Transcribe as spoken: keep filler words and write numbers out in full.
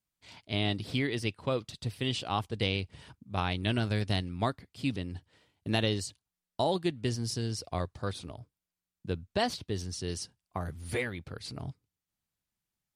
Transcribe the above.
And here is a quote to finish off the day by none other than Mark Cuban, and that is, "All good businesses are personal. The best businesses are very personal."